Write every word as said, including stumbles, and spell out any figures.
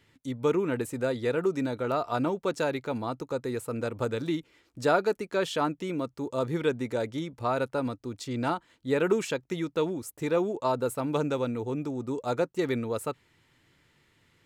ಇಬ್ಬರೂ ನಡೆಸಿದ ಎರಡು ದಿನಗಳ ಅನೌಪಚಾರಿಕ ಮಾತುಕತೆಯ ಸಂದರ್ಭದಲ್ಲಿ ಜಾಗತಿಕ ಶಾಂತಿ ಮತ್ತು ಅಭಿವೃದ್ಧಿಗಾಗಿ ಭಾರತ ಮತ್ತು ಚೀನಾ ಎರಡೂ ಶಕ್ತಿಯುತವೂ ಸ್ಥಿರವೂ ಆದ ಸಂಬಂಧವನ್ನು ಹೊಂದುವುದು ಅಗತ್ಯವೆನ್ನುವ ಸತ್ಯವನ್ನು ಒತ್ತಿ ಹೇಳಿದ್ದಾರೆ.